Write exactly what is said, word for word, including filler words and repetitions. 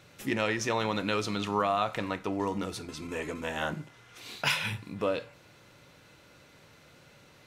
You know, he's the only one that knows him as Rock, and like the world knows him as Mega Man. But